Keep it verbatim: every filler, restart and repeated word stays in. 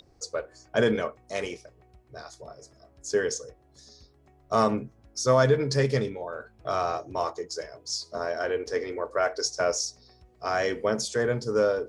but I didn't know anything math-wise, man. Seriously. Um, so I didn't take any more uh, mock exams. I, I didn't take any more practice tests. I went straight into the